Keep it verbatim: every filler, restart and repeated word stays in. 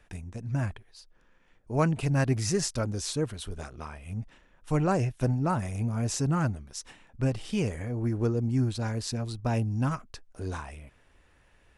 thing that matters. One cannot exist on the surface without lying, for life and lying are synonymous, but here we will amuse ourselves by not lying.